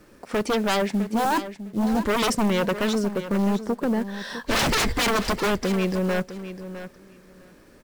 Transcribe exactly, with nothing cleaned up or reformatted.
какво ти е важно? Да, много по-лесно ми е да кажа за какво ми пука, да. Това е първото, което ми идва на